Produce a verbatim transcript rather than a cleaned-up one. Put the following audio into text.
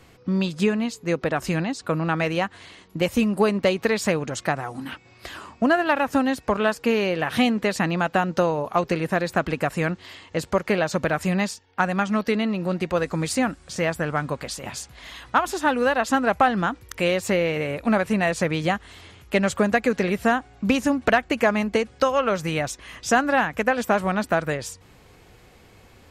millones de operaciones, con una media de cincuenta y tres euros cada una. Una de las razones por las que la gente se anima tanto a utilizar esta aplicación es porque las operaciones además no tienen ningún tipo de comisión, seas del banco que seas. Vamos a saludar a Sandra Palma, que es eh, una vecina de Sevilla, que nos cuenta que utiliza Bizum prácticamente todos los días. Sandra, ¿qué tal estás? Buenas tardes.